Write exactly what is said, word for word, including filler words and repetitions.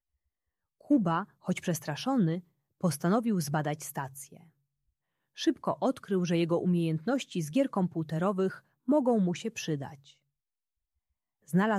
Kuba, choć przestraszony, postanowił zbadać stację. Szybko odkrył, że jego umiejętności z gier komputerowych mogą mu się przydać. Znalazł